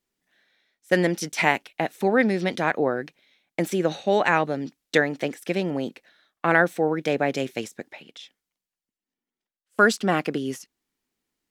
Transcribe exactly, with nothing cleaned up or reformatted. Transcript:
Send them to tech at forward movement dot org and see the whole album during Thanksgiving week on our Forward Day by Day Facebook page. First Maccabees,